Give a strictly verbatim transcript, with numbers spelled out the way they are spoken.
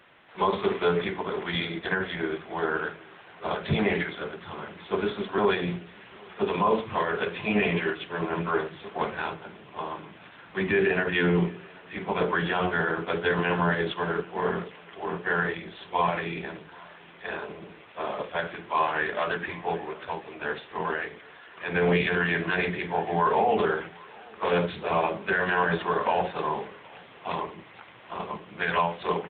most of the people that we interviewed were uh, teenagers at the time. So this is really, for the most part, a teenager's remembrance of what happened. Um, we did interview people that were younger, but their memories were, were, were very spotty and, and uh, affected by other people who had told them their story. And then we interviewed many people who were older, but uh, their memories were also, um, uh, they had also